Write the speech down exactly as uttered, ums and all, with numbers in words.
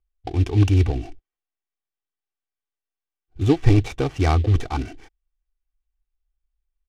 und Umgebung. So fängt das Jahr gut an.